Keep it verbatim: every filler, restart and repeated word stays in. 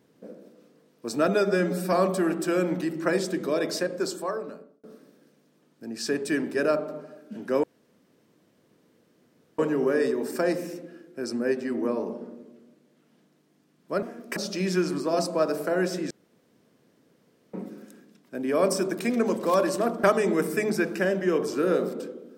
Was none of them found to return and give praise to God except this foreigner? Then he said to him, get up and go on your way. Your faith has made you well. Once Jesus was asked by the Pharisees, and he answered, the kingdom of God is not coming with things that can be observed,